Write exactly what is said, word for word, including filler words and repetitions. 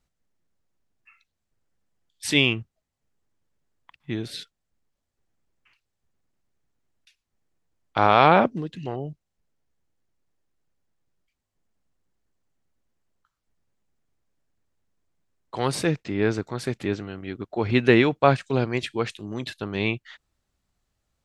Sim, isso. Ah, muito bom. Com certeza, com certeza, meu amigo. A corrida eu particularmente gosto muito também.